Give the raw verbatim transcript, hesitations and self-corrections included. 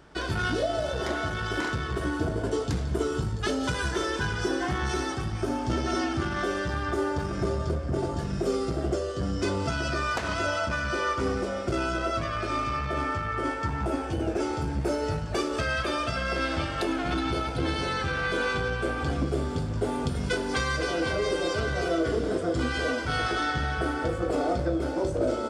Eso para Ángel Mendoza.